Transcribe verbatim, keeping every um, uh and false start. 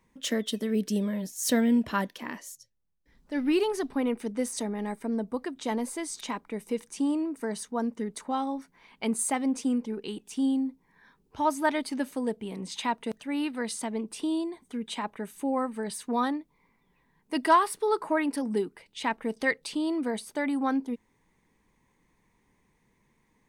Church of the Redeemer's Sermon Podcast. The readings appointed for this sermon are from the book of Genesis, chapter fifteen, verse one through twelve, and seventeen through eighteen, Paul's letter to the Philippians, chapter three, verse seventeen, through chapter four, verse one, the Gospel according to Luke, chapter thirteen, verse thirty-one through